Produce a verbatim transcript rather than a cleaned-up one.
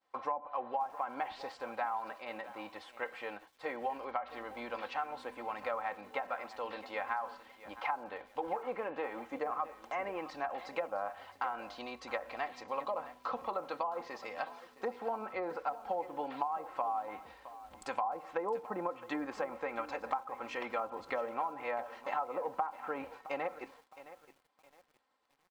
I'll drop a Wi-Fi mesh system down in the description too, one that we've actually reviewed on the channel, so if you want to go ahead and get that installed into your house, you can do. But what you're going to do if you don't have any internet altogether and you need to get connected, well, I've got a couple of devices here. This one is a portable MiFi device. They all pretty much do the same thing. I'll take the back off and show you guys what's going on here. It has a little battery in it. It's